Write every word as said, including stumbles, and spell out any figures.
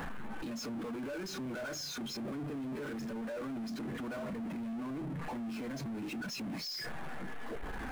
Las autoridades húngaras subsecuentemente restauraron la estructura para el Trianon con ligeras modificaciones.